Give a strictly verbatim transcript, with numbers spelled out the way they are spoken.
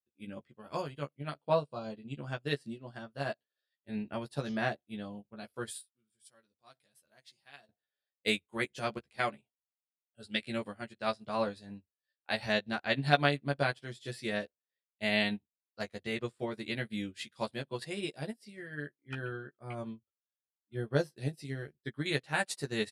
you know, people are, oh, you don't, you're not qualified, and you don't have this, and you don't have that. And I was telling Matt, you know, when I first started the podcast, that I actually had a great job with the county. I was making over a hundred thousand dollars, and I had not, I didn't have my my bachelor's just yet. And like a day before the interview, she calls me up, goes, "Hey, I didn't see your your um your res, I didn't see your degree attached to this.